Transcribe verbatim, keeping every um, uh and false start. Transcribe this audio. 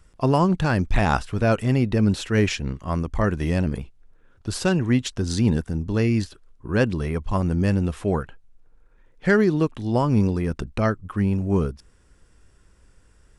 A long time passed without any demonstration on the part of the enemy. The sun reached the zenith and blazed redly upon the men in the fort. Harry looked longingly at the dark green woods.